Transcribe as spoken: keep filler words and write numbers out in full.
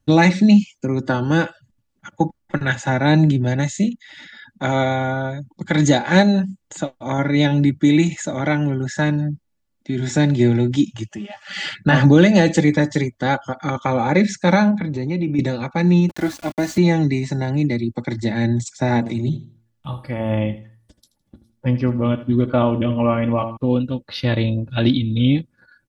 live nih, terutama aku penasaran gimana sih eh, pekerjaan seorang yang dipilih seorang lulusan jurusan geologi gitu ya. Nah, boleh nggak cerita-cerita k- eh, kalau Arif sekarang kerjanya di bidang apa nih? Terus apa sih yang disenangi dari pekerjaan saat ini? Oke, thank you banget juga Kak udah ngeluangin waktu untuk sharing kali ini.